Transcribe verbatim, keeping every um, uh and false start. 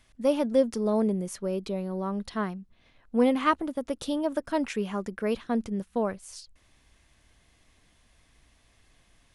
They had lived alone in this way during a long time, when it happened that the king of the country held a great hunt in the forest.